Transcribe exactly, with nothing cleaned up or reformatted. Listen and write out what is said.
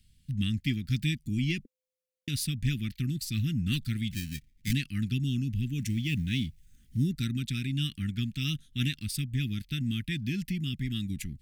માંગતી વખતે કોઈએ અસભ્ય વર્તણૂક સહન ન કરવી જોઈએ અને અણગમો અનુભવવો જોઈએ નહીં. હું કર્મચારીના અણગમતા અને અસભ્ય વર્તન માટે દિલથી માફી માંગુ છું.